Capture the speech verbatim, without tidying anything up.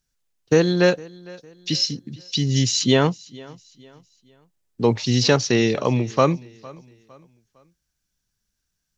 Quel physi- physicien, donc physicien c'est homme ou femme,